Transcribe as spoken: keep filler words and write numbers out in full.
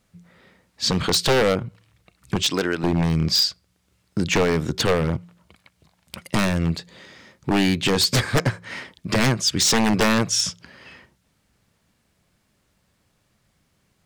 Simchas Torah, which literally means the joy of the Torah, and we just dance, we sing and dance.